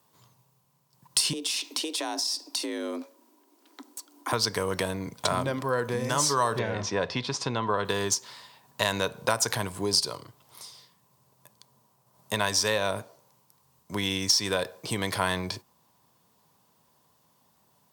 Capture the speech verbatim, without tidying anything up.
teach teach us to, how does it go again? To um, number our days. Number our yeah. days, yeah. Teach us to number our days, and that that's a kind of wisdom. In Isaiah, we see that humankind